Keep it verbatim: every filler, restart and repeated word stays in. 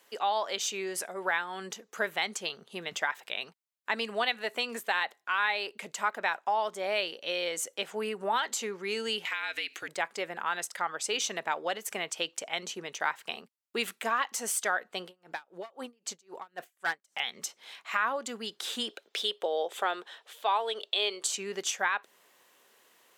all issues around preventing human trafficking. I mean, one of the things that I could talk about all day is if we want to really have a productive and honest conversation about what it's going to take to end human trafficking, we've got to start thinking about what we need to do on the front end. How do we keep people from falling into the trap